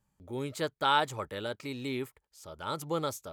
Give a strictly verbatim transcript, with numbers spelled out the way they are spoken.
गोंयच्या ताज हॉटेलांतली लिफ्ट सदांच बंद आसता.